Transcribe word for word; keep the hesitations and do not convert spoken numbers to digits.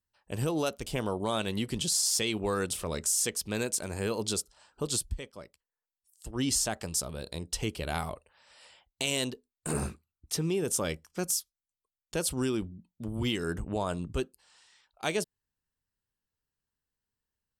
and he'll let the camera run, and you can just say words for like six minutes, and he'll just he'll just pick like three seconds of it and take it out. And to me, that's like that's that's really weird. One, but I guess